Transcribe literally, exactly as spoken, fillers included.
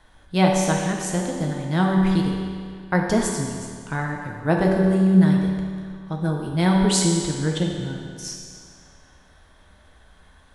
Yes, I have said it and I now repeat it. Our destinies are irrevocably united, although we now pursue divergent roads.